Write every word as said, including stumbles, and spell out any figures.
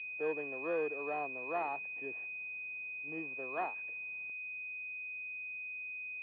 building the road around the rock, just move the rock.